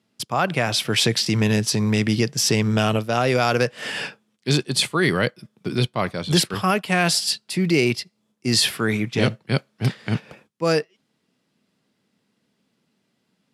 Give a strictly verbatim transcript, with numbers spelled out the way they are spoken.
podcast for sixty minutes and maybe get the same amount of value out of it. Is it, it's free, right? This podcast is this free. podcast to date is free, Jim. Yep, yep, yep, yep. But